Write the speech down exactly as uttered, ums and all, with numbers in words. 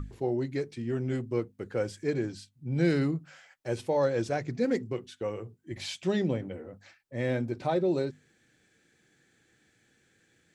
before we get to your new book, because it is new as far as academic books go, extremely new. And the title is